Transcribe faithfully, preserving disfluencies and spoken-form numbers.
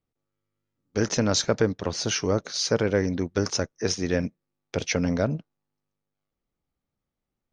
Beltzen askapen prozesuak zer eragin du beltzak ez diren pertsonengan?